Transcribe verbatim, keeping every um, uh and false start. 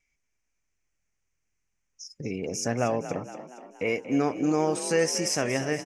Sí, esa es la otra. Eh, no, no sé si sabías de